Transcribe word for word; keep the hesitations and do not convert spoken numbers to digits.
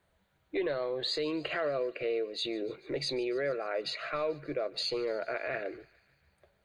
You know, singing karaoke with you makes me realize how good of a singer I am.